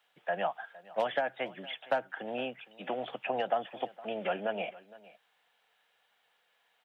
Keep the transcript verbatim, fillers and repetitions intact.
있다며 러시아 제육십사 근위 이동소총여단 소속 군인 열 명에